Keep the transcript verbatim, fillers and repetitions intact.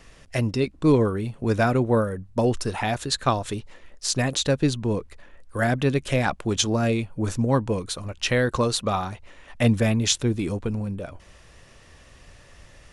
And Dick Bewery, without a word, bolted half his coffee, snatched up his book, grabbed at a cap which lay, with more books, on a chair close by, and vanished through the open window.